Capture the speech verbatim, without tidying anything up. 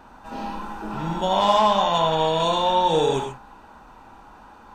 Mode